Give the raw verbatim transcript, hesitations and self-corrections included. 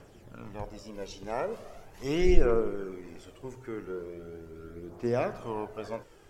lors des Imaginales. Et euh, il se trouve que le, le théâtre représente